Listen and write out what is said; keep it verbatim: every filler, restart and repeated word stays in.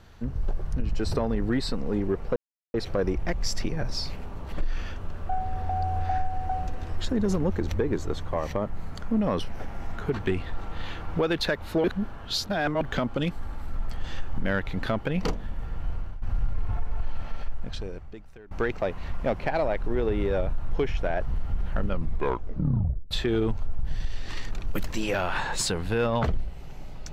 It was just only recently replaced by the X T S. Actually, it doesn't look as big as this car, but who knows? Could be. WeatherTech Florida, Emerald company, American company. Actually, that big third brake light. You know, Cadillac really uh, pushed that. I remember too with the uh, Seville.